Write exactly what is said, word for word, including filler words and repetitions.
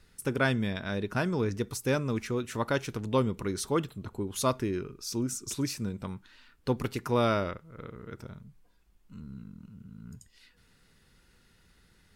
в Инстаграме рекламилась, где постоянно у чувака что-то в доме происходит, он такой усатый, с, лыс, с лысиной, там, то протекла, э, это,